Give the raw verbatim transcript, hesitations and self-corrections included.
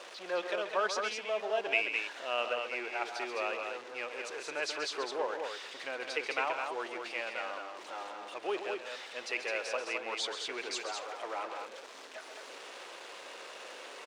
you know, kind of varsity level enemy uh, that you have to, uh, you know, it's, it's a nice risk reward. You can either take him out or you can um, um, avoid him and take a slightly more circuitous route around him.